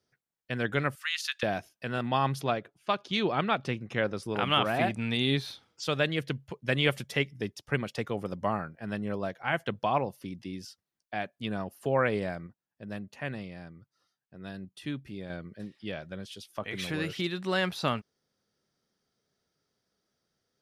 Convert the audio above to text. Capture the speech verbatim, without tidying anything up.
and they're gonna freeze to death. And then mom's like, "Fuck you! I'm not taking care of this little. I'm not brat. feeding these." So then you have to then you have to take they pretty much take over the barn, and then you're like, "I have to bottle feed these at you know four a.m. and then ten a.m. and then two p.m. and yeah, then it's just fucking. Make sure the, the heated lamps on.